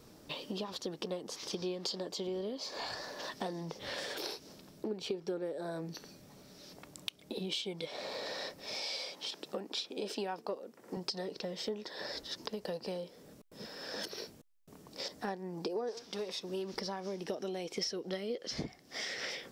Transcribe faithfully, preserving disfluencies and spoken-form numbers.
You have to be connected to the internet to do this, and once you've done it, um, you should, once, if you have got internet connection, just click OK. And it won't do it for me because I've already got the latest update.